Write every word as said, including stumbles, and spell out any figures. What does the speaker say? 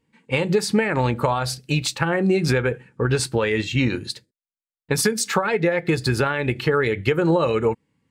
and dismantling costs each time the exhibit or display is used. And since TriDeck is designed to carry a given load